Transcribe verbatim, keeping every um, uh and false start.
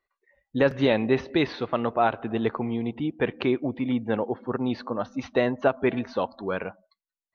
Le aziende spesso fanno parte delle community perché utilizzano o forniscono assistenza per il software.